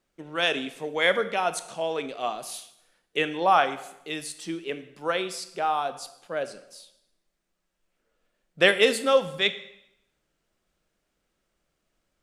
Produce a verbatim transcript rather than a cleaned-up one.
ready for wherever God's calling us in life is to embrace God's presence. There is no victory